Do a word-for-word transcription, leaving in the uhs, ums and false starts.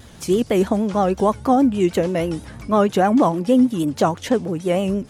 指被控外國干預罪名，外長黃英賢作出回應。